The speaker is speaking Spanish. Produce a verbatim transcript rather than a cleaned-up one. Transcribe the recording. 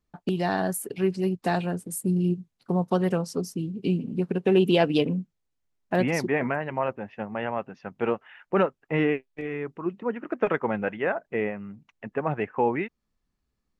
rápidas, riffs de guitarras así como poderosos y, y yo creo que le iría bien para tu Bien, bien, me ha llamado la atención, me ha llamado la atención. Pero bueno, eh, eh, por último, yo creo que te recomendaría en, en temas de hobby.